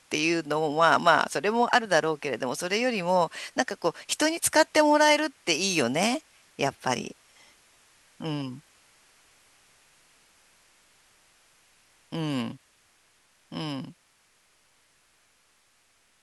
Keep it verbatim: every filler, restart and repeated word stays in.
っていうのも、まあまあ、それもあるだろうけれども、それよりも、なんかこう、人に使ってもらえるっていいよね。やっぱり。うん、うん、うん。